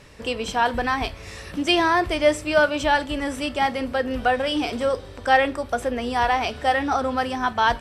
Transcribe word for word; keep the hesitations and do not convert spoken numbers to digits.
कि विशाल बना है। जी हाँ, तेजस्वी और विशाल की नज़दीकियाँ दिन पर दिन बढ़ रही हैं, जो करण को पसंद नहीं आ रहा है। करण और उमर यहाँ बात